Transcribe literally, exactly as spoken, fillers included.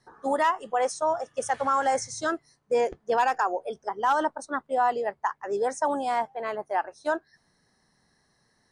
y por eso es que se ha tomado la decisión de llevar a cabo el traslado de las personas privadas de libertad a diversas unidades penales de la región